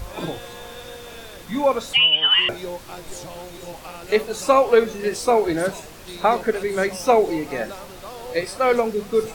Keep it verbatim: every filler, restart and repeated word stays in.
You are the salt. If the salt loses its saltiness, how can it be made salty again? It's no longer good